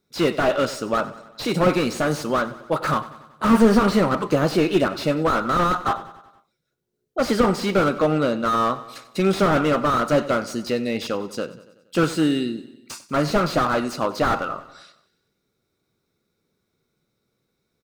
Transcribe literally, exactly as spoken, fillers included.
借贷二十万，系统会给你三十万，我靠，阿正上线我还不给他借一两千万，妈倒！那其实这种基本的功能啊，听说还没有办法在短时间内修正，就是蛮像小孩子吵架的了。